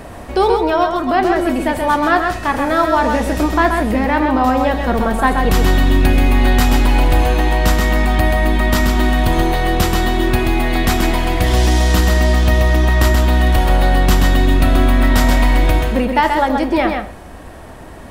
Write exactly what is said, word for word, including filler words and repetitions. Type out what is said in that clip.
Tung, nyawa korban masih bisa selamat karena warga setempat segera membawanya ke rumah sakit. Berita selanjutnya.